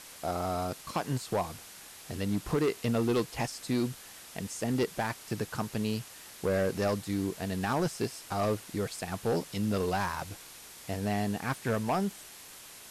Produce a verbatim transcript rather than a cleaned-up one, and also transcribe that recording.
uh, cotton swab, and then you put it in a little test tube and send it back to the company where they'll do an analysis of your sample in the lab. And then after a month,